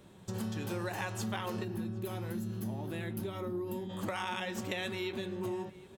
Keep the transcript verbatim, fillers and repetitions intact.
To the rats found in the gutters, all their guttural cries can't even move.